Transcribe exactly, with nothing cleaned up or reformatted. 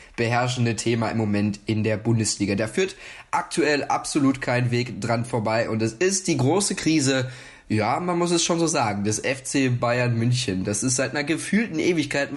beherrschende Thema im Moment in der Bundesliga. Da führt aktuell absolut kein Weg dran vorbei und es ist die große Krise, ja, man muss es schon so sagen, des F C Bayern München. Das ist seit einer gefühlten Ewigkeit